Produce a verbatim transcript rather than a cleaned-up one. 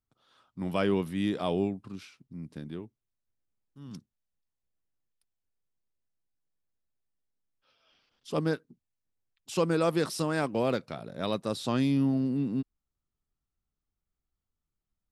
Não vai ouvir a outros, entendeu? Hum. Sua, me... Sua melhor versão é agora, cara. Ela tá só em um, um-